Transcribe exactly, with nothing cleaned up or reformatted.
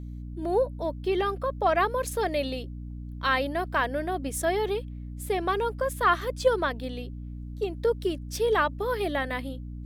ମୁଁ ଓକିଲଙ୍କ ପରାମର୍ଶ ନେଲି, ଆଇନ କାନୁନ ବିଷୟରେ ସେମାନଙ୍କ ସାହାଯ୍ୟ ମାଗିଲି, କିନ୍ତୁ କିଛି ଲାଭ ହେଲା ନାହିଁ!